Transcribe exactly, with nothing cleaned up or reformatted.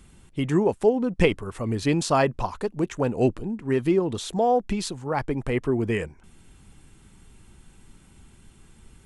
He drew a folded paper from his inside pocket, which, when opened, revealed a small piece of wrapping paper within.